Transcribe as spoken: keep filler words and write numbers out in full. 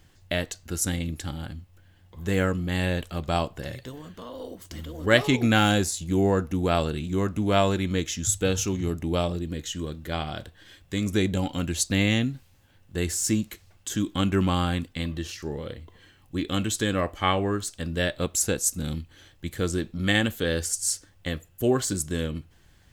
at the same time. They are mad about that. They're doing both. They're doing Recognize both. your duality. Your duality makes you special. Your duality makes you a god. Things they don't understand, they seek to undermine and destroy. We understand our powers, and that upsets them because it manifests and forces them